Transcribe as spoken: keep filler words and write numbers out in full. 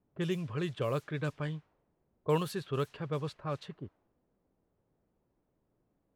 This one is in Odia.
ସାର୍ଫିଲିଂ ଭଳି ଜଳ କ୍ରୀଡ଼ା ପାଇଁ କୌଣସି ସୁରକ୍ଷା ବ୍ୟବସ୍ଥା ଅଛି କି?